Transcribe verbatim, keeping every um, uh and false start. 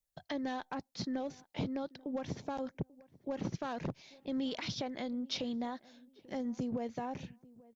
Yna adnodd hynod werthfawr i mi allan yn Tsieina yn ddiweddar.